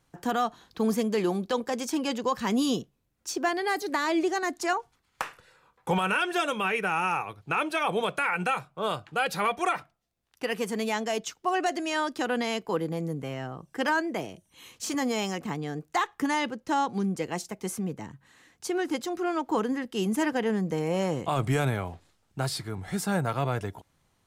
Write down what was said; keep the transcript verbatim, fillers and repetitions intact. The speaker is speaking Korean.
털어 동생들 용돈까지 챙겨주고 가니 집안은 아주 난리가 났죠. 고마 남자는 마이다. 남자가 보면 딱 안다. 어, 날 잡아뿌라. 그렇게 저는 양가의 축복을 받으며 결혼에 골인했는데요. 그런데 신혼여행을 다녀온 딱 그날부터 문제가 시작됐습니다. 짐을 대충 풀어놓고 어른들께 인사를 가려는데 아 미안해요. 나 지금 회사에 나가봐야 될 거.